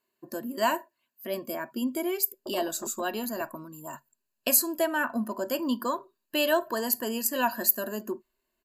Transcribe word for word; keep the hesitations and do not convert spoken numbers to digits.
autoridad frente a Pinterest y a los usuarios de la comunidad. Es un tema un poco técnico, pero puedes pedírselo al gestor de tu